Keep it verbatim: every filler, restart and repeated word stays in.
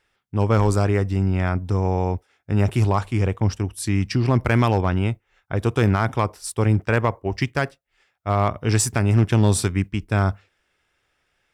nového zariadenia do nejakých ľahkých rekonštrukcií, či už len premalovanie. Aj toto je náklad, s ktorým treba počítať, že si tá nehnuteľnosť vypýta